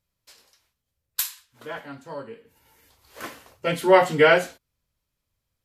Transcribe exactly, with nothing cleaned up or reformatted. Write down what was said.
Back on target. Thanks for watching, guys.